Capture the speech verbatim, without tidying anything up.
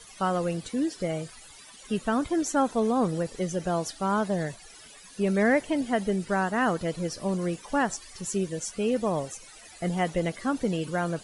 Following Tuesday, he found himself alone with Isabel's father. The American had been brought out at his own request to see the stables, and had been accompanied round the